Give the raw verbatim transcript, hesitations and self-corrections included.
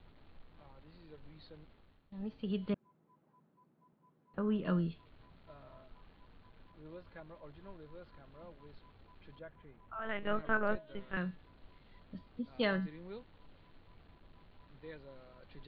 Uh, this is a recent. نفسي جدا قوي قوي. Uh, reverse camera, original reverse camera with trajectory. اه لا لو طلعت فاهم. بس نفسي قوي. Steering wheel. There's a trajectory.